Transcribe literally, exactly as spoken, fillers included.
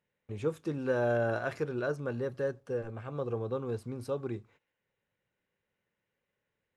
يعني شفت ال- اخر الازمه اللي هي بتاعت محمد رمضان وياسمين صبري.